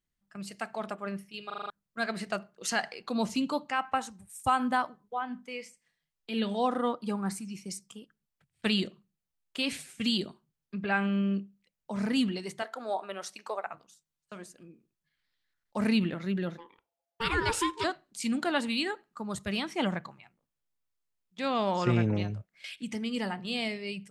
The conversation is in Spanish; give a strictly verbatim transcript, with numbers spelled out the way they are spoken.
camiseta corta por encima, una camiseta, o sea, como cinco capas, bufanda, guantes, el gorro, y aún así dices, qué frío, qué frío. En plan, horrible, de estar como a menos cinco grados, ¿sabes? Horrible, horrible, horrible. Pero aún así, yo, si nunca lo has vivido, como experiencia lo recomiendo. Yo sí, lo recomiendo. No. Y también ir a la nieve y